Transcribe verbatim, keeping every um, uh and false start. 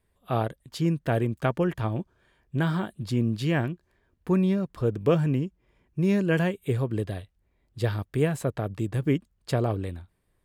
ᱟᱨ ᱪᱤᱱ ᱛᱟᱹᱨᱤᱢ ᱛᱟᱯᱚᱞ ᱴᱷᱟᱣ (ᱱᱟᱦᱟᱜ ᱡᱤᱱᱡᱤᱭᱟᱝ) ᱯᱩᱱᱭᱟᱹ ᱯᱷᱟᱹᱫᱽ ᱵᱟᱦᱤᱱᱤ ᱱᱤᱭᱟᱹ ᱞᱟᱹᱲᱦᱟᱹᱭ ᱮᱦᱚᱵ ᱞᱮᱫᱟᱭ, ᱡᱟᱦᱟᱸ ᱯᱮᱭᱟ ᱥᱚᱛᱟᱵᱽᱫᱤ ᱫᱷᱟᱹᱵᱤᱡ ᱪᱟᱞᱟᱣ ᱞᱮᱱᱟ ᱾